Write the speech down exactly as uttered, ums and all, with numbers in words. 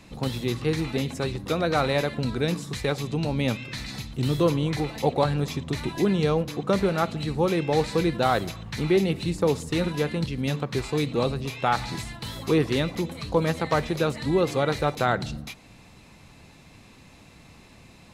com D Js residentes agitando a galera com grandes sucessos do momento. E no domingo, ocorre no Instituto União o Campeonato de Voleibol Solidário, em benefício ao Centro de Atendimento à Pessoa Idosa de Tapes. O evento começa a partir das duas horas da tarde.